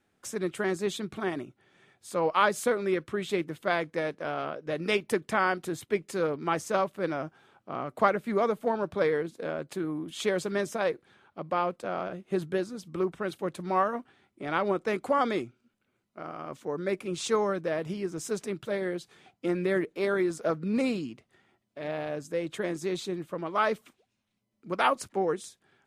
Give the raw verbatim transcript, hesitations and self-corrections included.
and transition planning. So I certainly appreciate the fact that uh, that Nate took time to speak to myself and uh, uh, quite a few other former players uh, to share some insight about uh, his business, Blueprints for Tomorrow. And I want to thank Kwame uh, for making sure that he is assisting players in their areas of need as they transition from a life without sports